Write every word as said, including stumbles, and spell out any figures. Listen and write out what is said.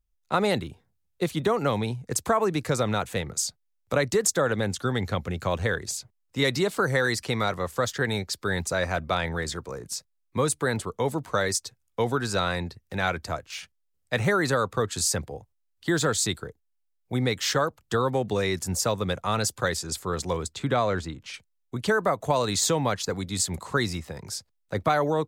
I'm Andy. If you don't know me, it's probably because I'm not famous. But I did start a men's grooming company called Harry's. The idea for Harry's came out of a frustrating experience I had buying razor blades. Most brands were overpriced, overdesigned, and out of touch. At Harry's, our approach is simple. Here's our secret. We make sharp, durable blades and sell them at honest prices for as low as two dollars each. We care about quality so much that we do some crazy things, like buy a Whirl-